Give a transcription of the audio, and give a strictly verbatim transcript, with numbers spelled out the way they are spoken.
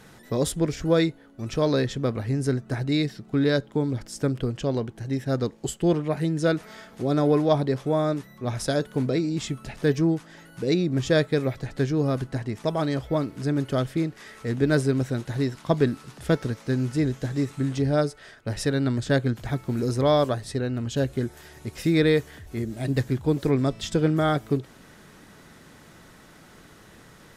فاصبر شوي وان شاء الله يا شباب راح ينزل التحديث، كلياتكم راح تستمتعوا ان شاء الله بالتحديث هذا الاسطوري اللي راح ينزل. وانا اول واحد يا اخوان راح اساعدكم باي شيء بتحتاجوه، باي مشاكل راح تحتاجوها بالتحديث. طبعا يا اخوان زي ما انتم عارفين اللي بنزل مثلا تحديث قبل فتره تنزيل التحديث بالجهاز راح يصير لنا مشاكل بتحكم الازرار، راح يصير لنا مشاكل كثيره، عندك الكنترول ما بتشتغل معك،